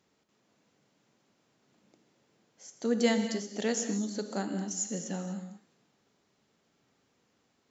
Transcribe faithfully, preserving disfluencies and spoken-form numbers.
студия антистресс музыка нас связала